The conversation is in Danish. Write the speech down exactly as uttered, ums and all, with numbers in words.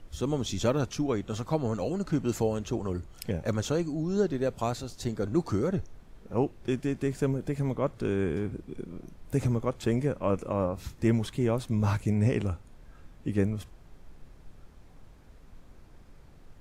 så må man sige, så er der tur i den, og så kommer man ovenikøbet foran to nul. Ja. Er man så ikke ude af det der pres og tænker, nu kører det? Jo, det, det, det, det, kan man godt, øh, det kan man godt tænke, og, og det er måske også marginaler igen.